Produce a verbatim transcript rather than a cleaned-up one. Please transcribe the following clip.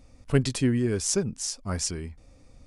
Twenty-two years since, I see.